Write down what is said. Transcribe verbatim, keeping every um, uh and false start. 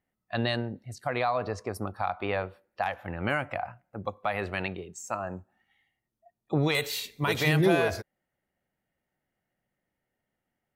And then his cardiologist gives him a copy of Die for New America, the book by his renegade son, which my which grandpa...